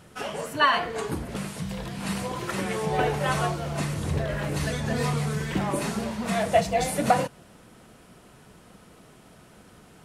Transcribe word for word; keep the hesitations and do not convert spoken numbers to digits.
Slide. Też nie